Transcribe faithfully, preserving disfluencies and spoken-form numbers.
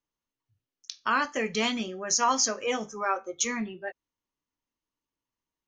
Arthur Denny was also ill throughout the journey, but